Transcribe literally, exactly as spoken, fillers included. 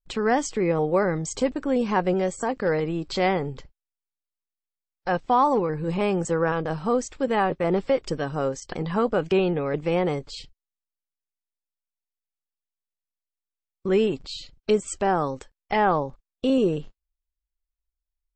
terrestrial worms typically having a sucker at each end. A follower who hangs around a host without benefit to the host, and hope of gain or advantage. Leech is spelled L E